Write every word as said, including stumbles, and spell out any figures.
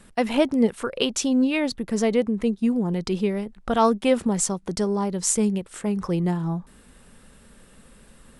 I've hidden it for eighteen years because I didn't think you wanted to hear it, but I'll give myself the delight of saying it frankly now.